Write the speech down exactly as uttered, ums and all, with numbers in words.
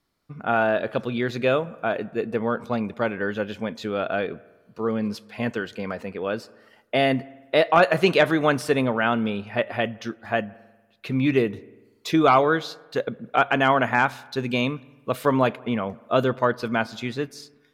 uh, a couple years ago. Uh, they, they weren't playing the Predators. I just went to a, a Bruins-Panthers game, I think it was. And I, I think everyone sitting around me had had, had commuted two hours to uh, an hour and a half to the game from like, you know, other parts of Massachusetts.